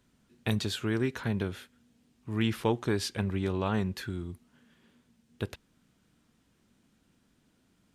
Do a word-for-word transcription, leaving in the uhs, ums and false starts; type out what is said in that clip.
and just really kind of refocus and realign to the